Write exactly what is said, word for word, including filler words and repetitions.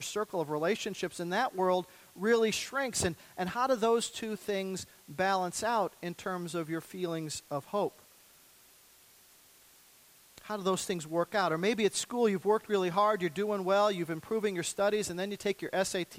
circle of relationships in that world really shrinks. And, and how do those two things balance out in terms of your feelings of hope? How do those things work out? Or maybe at school you've worked really hard, you're doing well, you've improving your studies, and then you take your S A T